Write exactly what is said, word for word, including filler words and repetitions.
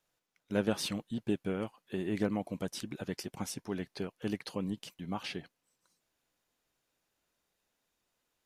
La version ePaper est également compatible avec les principaux lecteurs électroniques du marché.